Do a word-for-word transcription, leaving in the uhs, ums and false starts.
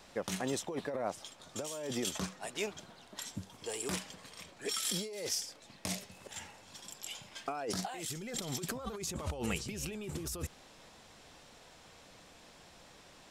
А не сколько раз. Давай один. Один? Даю. Есть! Ай. Этим летом выкладывайся по полной. Безлимитный соц...